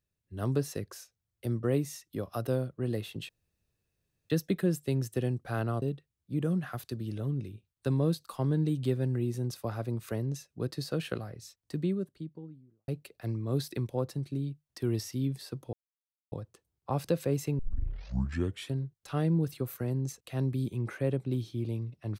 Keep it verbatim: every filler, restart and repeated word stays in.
Number six, embrace your other relationship. Just because things didn't pan out, you don't have to be lonely. The most commonly given reasons for having friends were to socialize, to be with people you like, and most importantly, to receive support. After facing rejection, time with your friends can be incredibly healing and